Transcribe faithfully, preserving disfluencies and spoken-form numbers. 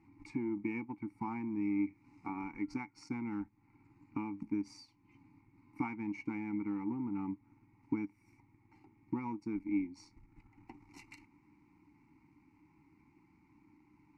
to be able to find the uh, exact center of this five inch diameter aluminum with relative ease.